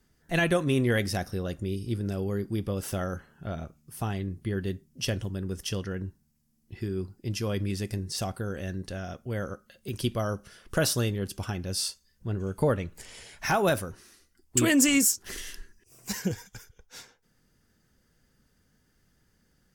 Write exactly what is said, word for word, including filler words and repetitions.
And I don't mean you're exactly like me, even though we we both are uh, fine, bearded gentlemen with children who enjoy music and soccer and uh, wear and keep our press lanyards behind us when we're recording. However, we... twinsies.